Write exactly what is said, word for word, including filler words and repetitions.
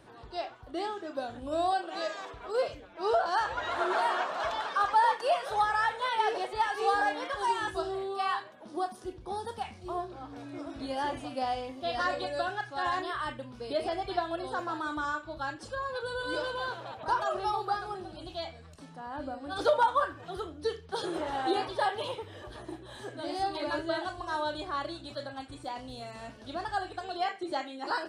Kayak dia udah bangun, kayak wih, wah, apalagi suaranya ya guys ya, suaranya tuh kayak kayak buat sleep call tuh kayak oh gila sih guys, kayak kaget banget kan, suaranya adem banget. Biasanya dibangunin sama mama aku kan, kamu mau bangun, ini kayak Cika bangun, langsung bangun, langsung iya Cisani, dia enak banget mengawali hari gitu dengan Cisani ya. Gimana kalau kita ngeliat Cisaninya?